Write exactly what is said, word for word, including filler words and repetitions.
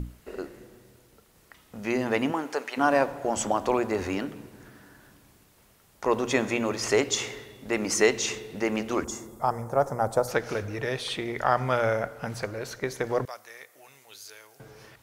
venim în întâmpinarea consumatorului de vin, producem vinuri seci, demiseci, demidulci. Am intrat în această clădire și am uh, înțeles că este vorba de un muzeu